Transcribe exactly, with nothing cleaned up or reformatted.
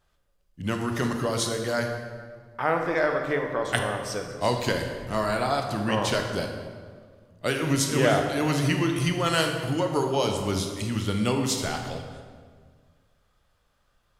You never come across that guy? I don't think I ever came across Ron Simmons. Okay, all right. I'll have to recheck oh. that. It was, it yeah. was, it was. He was. He went on. Whoever it was was. He was a nose tackle.